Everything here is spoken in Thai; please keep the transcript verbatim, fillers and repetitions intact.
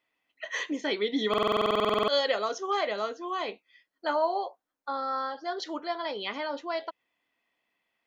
นิสัยไม่ดี มาก เออ เดี๋ยวเราช่วย เดี๋ยวเราช่วย แล้ว เอ่อ เรื่องชุด เรื่องอะไรอย่างเงี้ย ให้เราช่วย ต